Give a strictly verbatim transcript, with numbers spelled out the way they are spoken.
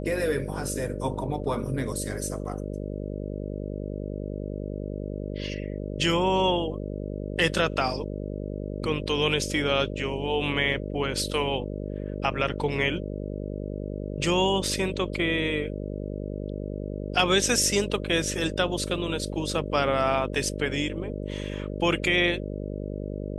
¿qué debemos hacer o cómo podemos negociar esa parte? Yo he tratado, con toda honestidad, yo me he puesto a hablar con él. Yo siento que a veces siento que es- él está buscando una excusa para despedirme, porque